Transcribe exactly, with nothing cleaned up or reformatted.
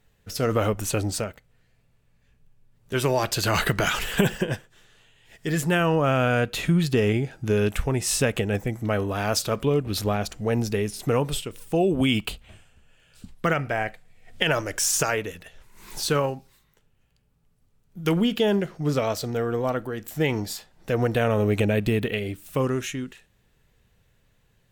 Sort of, I hope this doesn't suck. There's a lot to talk about. It is now uh, Tuesday, the twenty-second. I think my last upload was last Wednesday. It's been almost a full week, but I'm back and I'm excited. So the weekend was awesome. There were a lot of great things that went down on the weekend. I did a photo shoot